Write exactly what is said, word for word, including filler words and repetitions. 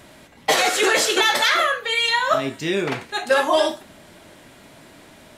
I bet you wish you got that on video. I do. The whole